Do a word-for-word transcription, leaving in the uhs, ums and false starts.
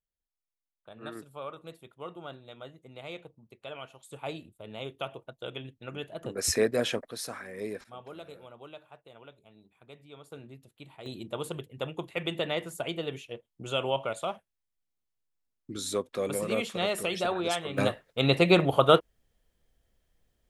كان نفس امم. الفقرات نتفليكس برضه، ما لما النهايه كانت بتتكلم عن شخص حقيقي، فالنهايه بتاعته حتى الراجل الراجل اتقتل. بس هي دي عشان قصة حقيقية ما فانت. بقول لك، وانا بقول لك حتى انا بقول لك يعني الحاجات دي مثلا دي تفكير حقيقي. انت بص بت... انت ممكن بتحب انت النهايات السعيده اللي مش مش زي الواقع، صح؟ بالظبط اه، بس لو دي انا مش نهايه اتفرجت سعيده وعشت قوي الاحداث يعني، كلها. ان ان تاجر مخدرات